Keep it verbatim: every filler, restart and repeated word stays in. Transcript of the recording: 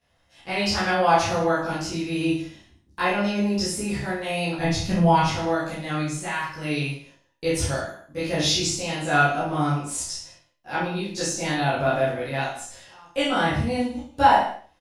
Anytime I watch her work on T V, I don't even need to see her name. I just can watch her work and know exactly it's her, because she stands out amongst, I mean, you just stand out above everybody else, in my opinion. But